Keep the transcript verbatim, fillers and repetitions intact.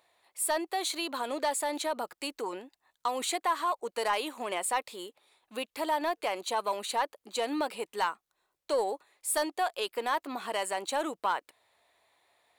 संत श्री भानुदासांच्या भक्तीतून अंशतः उतराई होण्यासाठी विठ्ठलानं त्यांच्या वंशात जन्म घेतला, तो संत एकनाथ महाराजांच्या रूपात.